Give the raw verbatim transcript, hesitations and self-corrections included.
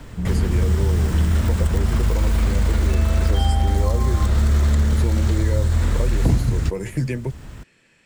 que sería algo contraproducente para un estudiante que quizás estudió algo y en su momento diga, rayos, esto, perdí el tiempo.